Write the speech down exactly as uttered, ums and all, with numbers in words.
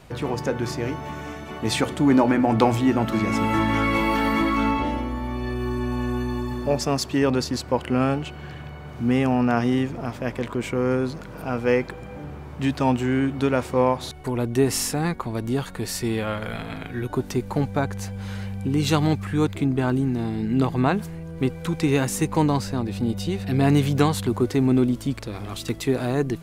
Au stade de série, mais surtout énormément d'envie et d'enthousiasme. On s'inspire de Seasport Lounge, mais on arrive à faire quelque chose avec du tendu, de la force. Pour la D S cinq, on va dire que c'est euh, le côté compact, légèrement plus haute qu'une berline euh, normale, mais tout est assez condensé en définitive. Elle met en évidence le côté monolithique de l'architecture A E D.